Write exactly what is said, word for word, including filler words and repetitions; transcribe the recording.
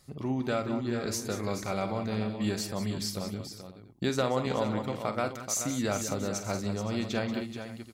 رو در روی استقلال طلبان بی اسلامی ایستاده بود. یه زمانی آمریکا فقط سی درصد از هزینه‌های جنگ